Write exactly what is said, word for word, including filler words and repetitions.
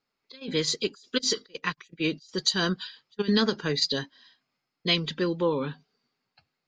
Davis explicitly attributes the term to another poster named Bill Borer.